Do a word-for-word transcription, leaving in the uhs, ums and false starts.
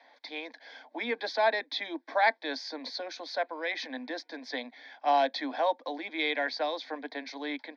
fifteenth, we have decided to practice some social separation and distancing uh, to help alleviate ourselves from potentially